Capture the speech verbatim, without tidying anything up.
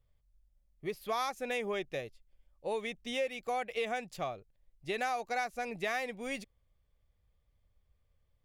विश्वास नहि होइत अछि! ओ वित्तीय रिकॉर्ड एहन छल जेना ओकरा सङ्ग जानबूझि।